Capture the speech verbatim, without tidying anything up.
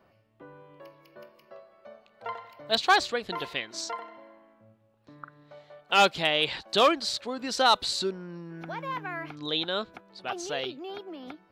Let's try strength and defense. Okay, don't screw this up, Sun... Whatever. Lena. I was about to say... Need, need me.